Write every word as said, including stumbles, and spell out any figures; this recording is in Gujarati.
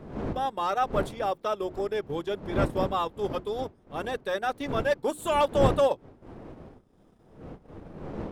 મારા પછી આવતા લોકોને ભોજન પીરસવામાં આવતું હતું અને તેનાથી મને ગુસ્સો આવતો હતો.